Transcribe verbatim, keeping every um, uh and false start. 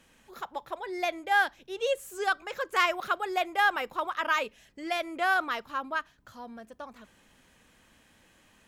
บอกคำว่า render อีนี่เสือกไม่เข้าใจว่าคำว่า render หมายความว่าอะไร render หมายความว่าคอมมันจะต้องทำ